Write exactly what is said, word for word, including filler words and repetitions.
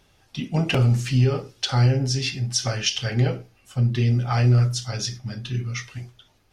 Die unteren vier teilen sich in zwei Stränge, von denen einer zwei Segmente überspringt.